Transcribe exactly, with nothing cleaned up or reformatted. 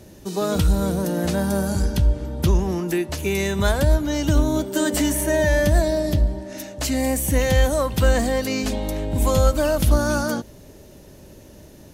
बहाना ढूंढ के मैं मिलूं तुझसे, जैसे हो पहली वो दफा।